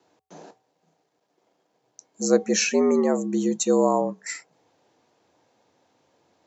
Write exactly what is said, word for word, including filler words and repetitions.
запиши меня в бьюти лаундж